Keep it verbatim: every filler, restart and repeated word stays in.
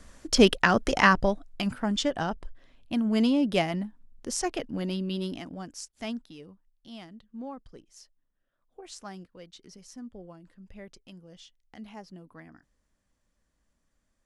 Take out the apple and crunch it up, and whinny again, the second whinny meaning at once thank you and more please. Horse language is a simple one compared to English and has no grammar.